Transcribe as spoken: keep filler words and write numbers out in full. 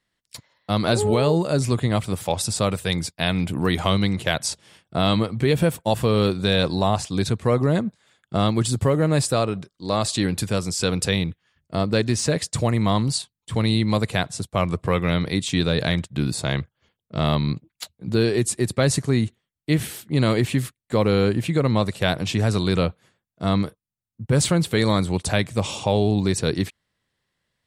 Um, as well as looking after the foster side of things and rehoming cats, um, B F F offer their Last Litter program, um, which is a program they started last year in two thousand seventeen. Uh, they dissect twenty mums, twenty mother cats as part of the program. Each year they aim to do the same. Um, the it's it's basically if you know if you've got a if you got a mother cat and she has a litter, um, Best Friends Felines will take the whole litter if